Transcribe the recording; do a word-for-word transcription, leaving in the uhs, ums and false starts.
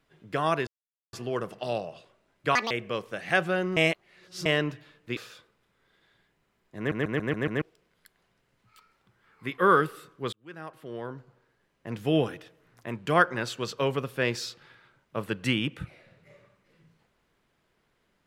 God is Lord of all. God made both the heaven and the earth. And then, and then, and then, and then the earth was without form and void, and darkness was over the face of the deep.